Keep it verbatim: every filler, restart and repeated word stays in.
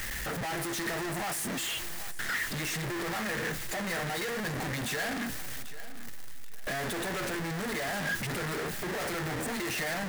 bardzo ciekawą własność. Jeśli wykonamy pomiar na jednym kubicie, to to determinuje, że ten układ redukuje się